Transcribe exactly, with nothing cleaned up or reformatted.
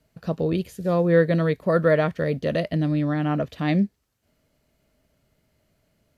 a couple weeks ago. We were going to record right after I did it, and then we ran out of time.